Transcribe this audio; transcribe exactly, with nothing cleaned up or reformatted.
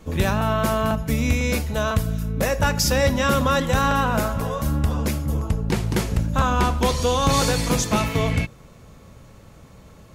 Κριά πυκνά με τα ξένια μαλλιά. Από τότε προσπαθώ